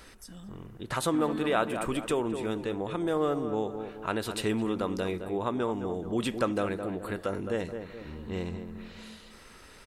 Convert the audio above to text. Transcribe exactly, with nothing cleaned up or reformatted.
음, 이 다섯 명들이 아주 조직적으로 움직였는데 뭐 한 명은 뭐 안에서 재무를 담당했고 한 명은 뭐 모집 담당을 했고 뭐 그랬다는데 예.